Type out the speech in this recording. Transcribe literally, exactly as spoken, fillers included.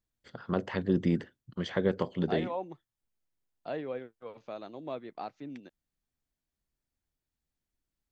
فعملت حاجة جديدة مش حاجة تقليدية. ايوه هم. ايوه ايوه فعلا هم بيبقى عارفين